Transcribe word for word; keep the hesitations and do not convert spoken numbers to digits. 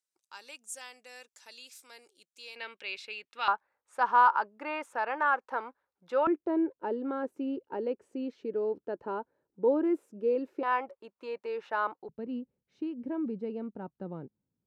Alexander खलीफ्मन् इत्येनं प्रेषयित्वा सः अग्रे सरणार्थं जोल्टन् अल्मासी, अलेक्सी शिरोव् तथा बोरिस् गेल्फ्याण्ड् इत्येतेषाम् उपरि शीघ्रं विजयं प्राप्तवान्।